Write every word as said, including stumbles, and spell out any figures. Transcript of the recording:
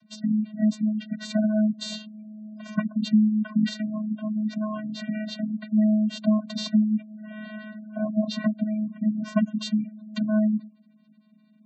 Steam transmit accelerates. Frequency increasing on incoming lines as and clear start to speed. Uh, what's happening in the frequency domain?